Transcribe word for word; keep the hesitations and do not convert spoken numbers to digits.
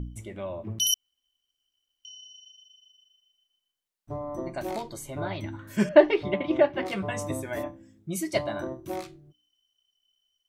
ですけど、なんかコート狭いな。左側だけマジで狭いな。ミスっちゃったな。